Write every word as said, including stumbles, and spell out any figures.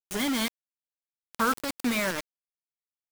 in it. Perfect marriage.